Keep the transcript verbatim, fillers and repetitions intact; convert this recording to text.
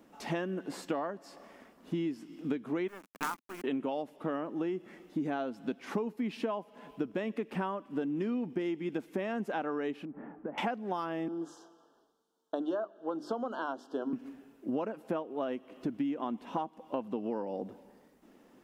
ten starts. He's the greatest athlete in golf currently. He has the trophy shelf, the bank account, the new baby, the fans' adoration, the headlines. And yet, when someone asked him what it felt like to be on top of the world,